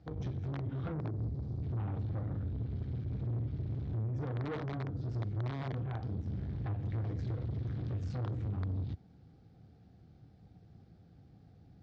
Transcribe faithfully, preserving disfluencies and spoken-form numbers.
three hundred miles per hour. And these are real numbers. This is really what happens at the traffic stroke. It's sort of phenomenal.